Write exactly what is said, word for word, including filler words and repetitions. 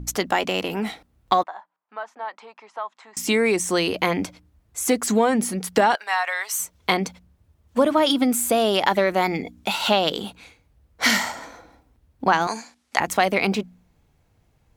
exhausted by dating. All the must not take yourself too seriously and six one since that matters. And what do I even say other than hey? Well, that's why they're introduced.